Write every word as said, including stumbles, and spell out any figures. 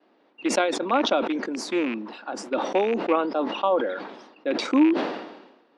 Besides the matcha being consumed as the whole ground-up powder, the two